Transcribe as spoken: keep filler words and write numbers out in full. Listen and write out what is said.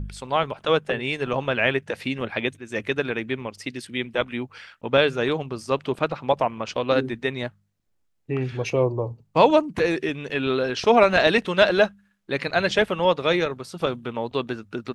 صناع المحتوى التانيين اللي هم العيال التافهين والحاجات اللي زي كده اللي راكبين مرسيدس وبي ام دبليو وبقى زيهم بالظبط، وفتح مطعم ما شاء الله قد مم. الدنيا. مم. ما شاء الله. فهو انت إن الشهرة نقلته نقلة، لكن انا شايف ان هو اتغير بصفة بموضوع ب- ب-